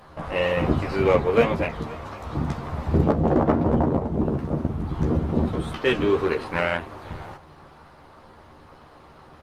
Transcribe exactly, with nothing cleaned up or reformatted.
えー、傷はございません。そしてルーフですね。